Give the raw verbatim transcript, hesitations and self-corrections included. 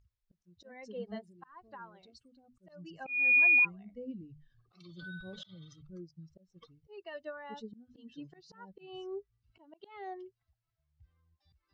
Dora gave us five dollars, so we owe her one dollar. Daily. It is a compulsion as opposed to necessity. There you go, Dora. Thank you for shopping. Come again.